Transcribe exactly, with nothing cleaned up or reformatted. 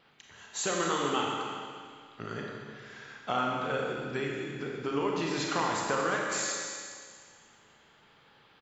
Sermon on the Mount, right? And uh, the, the, the Lord Jesus Christ directs